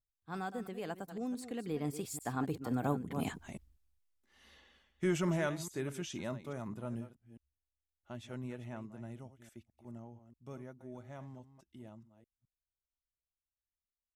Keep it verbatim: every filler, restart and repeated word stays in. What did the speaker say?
Han hade inte velat att hon skulle bli den sista han bytte några ord med. Hur som helst är det för sent att ändra nu. Han kör ner händerna i rockfickorna och börjar gå hemåt igen.